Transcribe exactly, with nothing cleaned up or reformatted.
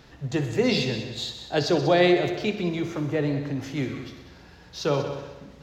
Divisions as a way of keeping you from getting confused. So